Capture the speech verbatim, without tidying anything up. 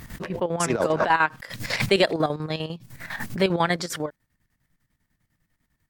People want to go back. They get lonely. They want to just work.